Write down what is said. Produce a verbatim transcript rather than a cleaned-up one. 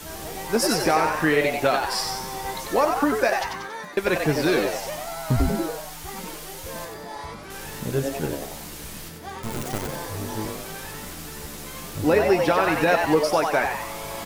This is God creating ducks. What proof that give it a kazoo? It is true. Lately, Johnny Depp looks like that